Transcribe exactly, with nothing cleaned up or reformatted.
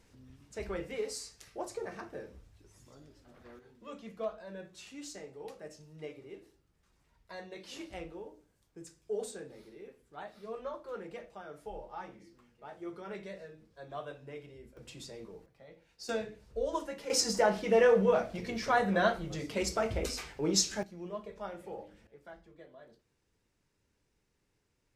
Take away this, what's going to happen? Look, you've got an obtuse angle that's negative, and an acute angle that's also negative, right? You're not going to get pi on four, are you? Right? You're going to get an, another negative obtuse angle, okay? So all of the cases down here, they don't work. You can try them out. You do case by case, and when you subtract, you will not get pi on four. In fact, you'll get minus.